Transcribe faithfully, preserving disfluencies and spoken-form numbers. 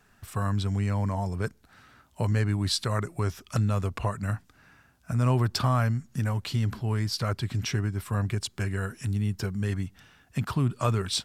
firms and we own all of it. Or maybe we start it with another partner. And then over time, you know, key employees start to contribute, the firm gets bigger, and you need to maybe include others